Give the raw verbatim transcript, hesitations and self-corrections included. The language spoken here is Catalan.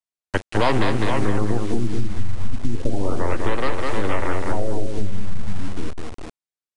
Actualment, el de la Torre i la Real.